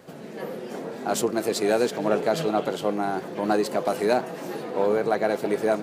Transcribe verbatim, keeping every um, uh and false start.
a sus necesidades, como era el caso de una persona con una discapacidad, o ver la cara de felicidad